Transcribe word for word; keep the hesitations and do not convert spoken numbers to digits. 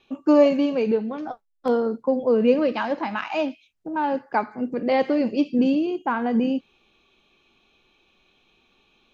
cười vì mấy đứa muốn ở cùng ở riêng với nhau cho thoải mái ấy. Nhưng mà gặp vấn đề tôi cũng ít đi, toàn là đi